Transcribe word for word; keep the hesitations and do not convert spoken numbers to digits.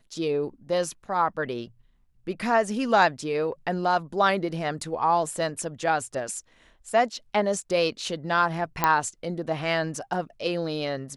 you this property because he loved you and love blinded him to all sense of justice. Such an estate should not have passed into the hands of aliens